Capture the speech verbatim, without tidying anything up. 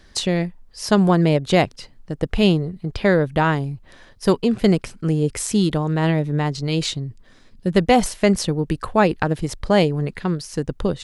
Sure, someone may object that the pain and terror of dying so infinitely exceed all manner of imagination, that the best fencer will be quite out of his play when it comes to the push.